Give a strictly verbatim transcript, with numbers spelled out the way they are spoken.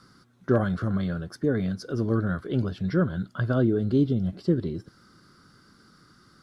Drawing from my own experience as a learner of English and German, I value engaging activities